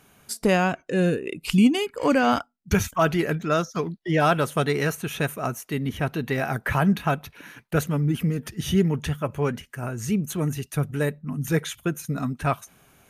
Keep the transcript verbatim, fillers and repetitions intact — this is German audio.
aus der äh, Klinik oder? Das war die Entlassung. Ja, das war der erste Chefarzt, den ich hatte, der erkannt hat, dass man mich mit Chemotherapeutika, siebenundzwanzig Tabletten und sechs Spritzen am Tag